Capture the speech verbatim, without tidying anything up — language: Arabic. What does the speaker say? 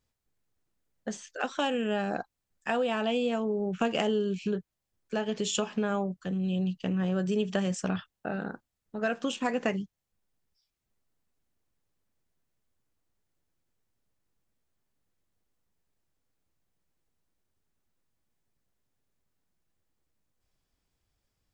بس اتأخر قوي عليا، وفجأة ال- اتلغت الشحنة، وكان يعني كان هيوديني في داهية صراحة، فما جربتوش في حاجة تانية.